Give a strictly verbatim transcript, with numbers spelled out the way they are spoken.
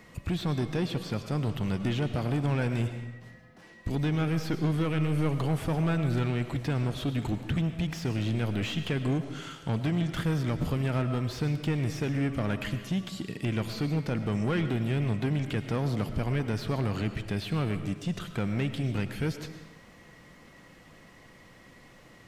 plus en détail sur certains dont on a déjà parlé dans l'année. Pour démarrer ce Over and Over grand format, nous allons écouter un morceau du groupe Twin Peaks originaire de Chicago. En deux mille treize, leur premier album Sunken est salué par la critique et leur second album Wild Onion en deux mille quatorze leur permet d'asseoir leur réputation avec des titres comme Making Breakfast